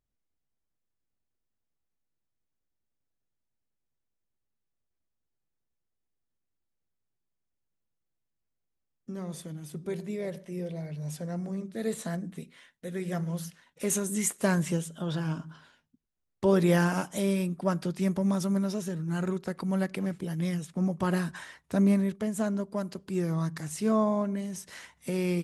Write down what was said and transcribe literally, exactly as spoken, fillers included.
No, suena súper divertido, la verdad, suena muy interesante, pero digamos, esas distancias, o sea, podría eh, en cuánto tiempo más o menos hacer una ruta como la que me planeas, como para también ir pensando cuánto pido de vacaciones, eh,